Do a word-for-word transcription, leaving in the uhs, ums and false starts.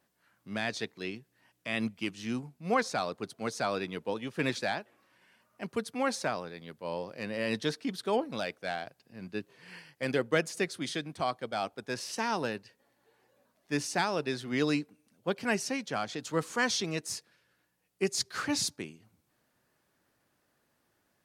magically and gives you more salad, puts more salad in your bowl. You finish that and puts more salad in your bowl. And, and it just keeps going like that. And, the, and their breadsticks we shouldn't talk about. But the salad, this salad is really, what can I say, Josh? It's refreshing. It's, it's crispy.